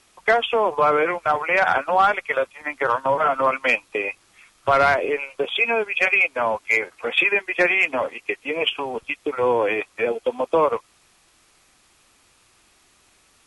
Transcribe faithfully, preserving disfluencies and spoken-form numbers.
casos va a haber una oblea anual que la tienen que renovar anualmente. Para el vecino de Villarino, que reside en Villarino y que tiene su título este, de automotor